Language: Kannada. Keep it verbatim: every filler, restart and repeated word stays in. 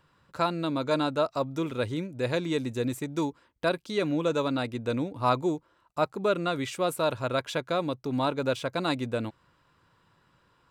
ಖಾನ್ನ ಮಗನಾದ ಅಬ್ದುಲ್ ರಹೀಮ್ ದೆಹಲಿಯಲ್ಲಿ ಜನಿಸಿದ್ದು, ಟರ್ಕಿಯ ಮೂಲದವನಾಗಿದ್ದನು ಹಾಗೂ ಅಕ್ಬರ್ನ ವಿಶ್ವಾಸಾರ್ಹ ರಕ್ಷಕ ಮತ್ತು ಮಾರ್ಗದರ್ಶಕನಾಗಿದ್ದನು.